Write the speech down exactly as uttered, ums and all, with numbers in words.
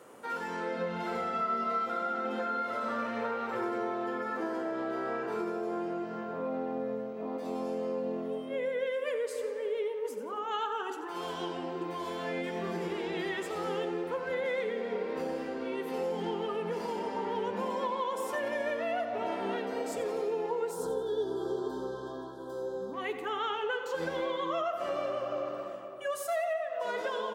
My gallant lover, you say my love